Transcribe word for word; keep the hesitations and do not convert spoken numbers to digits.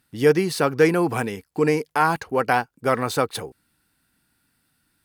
यदि सक्दैनौ भने कुनै आठवटा गर्न सक्छौ।